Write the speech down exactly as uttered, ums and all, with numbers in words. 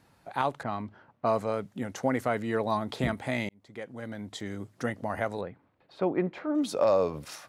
outcome of a you know twenty-five year long campaign to get women to drink more heavily. So in terms of